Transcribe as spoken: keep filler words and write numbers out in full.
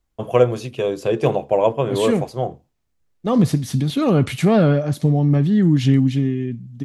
Un problème aussi que ça a été, on en reparlera après, mais Bien ouais, sûr. forcément. Non, mais c'est c'est bien sûr. Et puis tu vois, à ce moment de ma vie où j'ai où j'ai